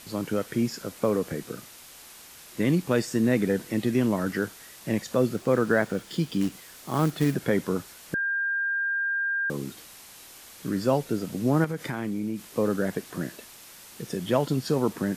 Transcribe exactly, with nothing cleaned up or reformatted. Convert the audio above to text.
onto a piece of photo paper. Then he placed the negative into the enlarger and exposed the photograph of Kiki onto the paper. The result is a one-of-a-kind unique photographic print. It's a gelatin silver print